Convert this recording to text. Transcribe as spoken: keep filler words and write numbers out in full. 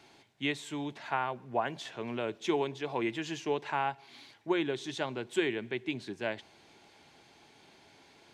耶稣他完成了救恩之后，也就是说，他为了世上的罪人被钉死在